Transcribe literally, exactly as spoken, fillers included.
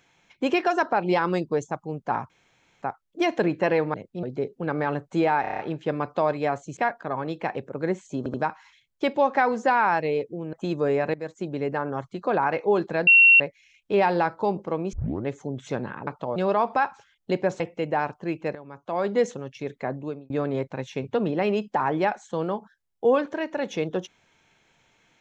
Di che cosa parliamo in questa puntata? Di artrite reumatoide, una malattia infiammatoria sistemica, cronica e progressiva che può causare un attivo e irreversibile danno articolare, oltre a dolore e alla compromissione funzionale. In Europa le persone affette da artrite reumatoide sono circa due milioni e trecentomila, in Italia sono oltre trecento.